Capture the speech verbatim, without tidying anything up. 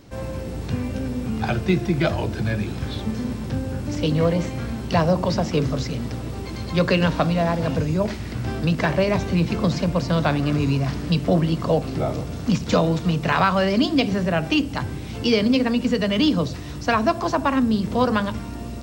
¿Artística o tener hijos? Señores, las dos cosas cien por ciento. Yo quería una familia larga, pero yo, mi carrera significa un cien por ciento también en mi vida. Mi público, claro. Mis shows, mi trabajo. Desde niña quise ser artista y de niña que también quise tener hijos. O sea, las dos cosas para mí forman